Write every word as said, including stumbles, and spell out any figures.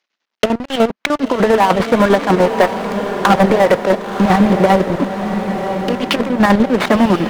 എന്നെ ഏറ്റവും കൂടുതൽ ആവശ്യമുള്ള സമയത്ത് അവന്റെ അടുത്ത് ഞാനില്ലായിരുന്നു. എനിക്കതിൽ നല്ല വിഷമമുണ്ട്.